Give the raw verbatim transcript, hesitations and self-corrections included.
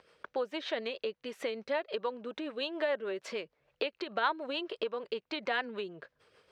পজিশনে একটি সেন্টার এবং দুটি উইঙ্গার রয়েছে, একটি বাম উইং এবং একটি ডান উইং।